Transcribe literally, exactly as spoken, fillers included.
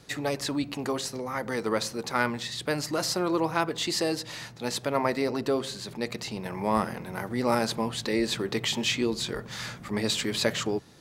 two nights a week and goes to the library the rest of the time, and she spends less on her little habit, she says, than I spend on my daily doses of nicotine and wine. And I realize most days her addiction shields her from a history of sexual